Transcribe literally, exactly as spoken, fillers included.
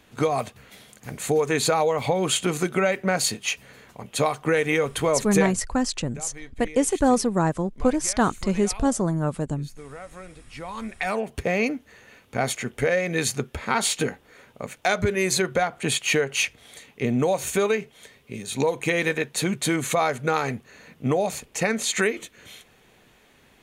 God, and for this hour, host of the Great Message on Talk Radio twelve ten. These were nice questions, but Isabel's arrival put a stop to his puzzling over them. The Reverend John L. Payne. Pastor Payne is the pastor of Ebenezer Baptist Church in North Philly. He is located at two two five nine North tenth Street.